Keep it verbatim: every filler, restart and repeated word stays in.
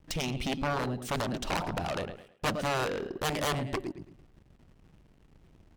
entertain people and for them to talk about it. But the, like, and